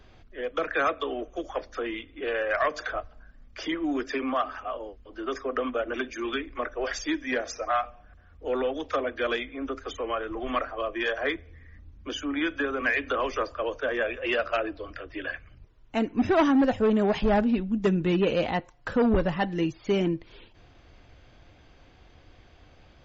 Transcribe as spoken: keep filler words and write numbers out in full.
dharka hadda uu ku qabtay codka kii uu watay maaha oo dadka dhan baa nala joogay marka wax sii diyaarsanaa oo loogu talagalay in dadka Soomaaliyeed lagu marxabaabiyo ahayd mas'uuliyadeedana cidda hawshaas qabatay ayaa ayaa qaadi doonta dilaan en muxuu ahaa madaxweyne waxyaabihii ugu dambeeyay ee aad ka wada hadlayseen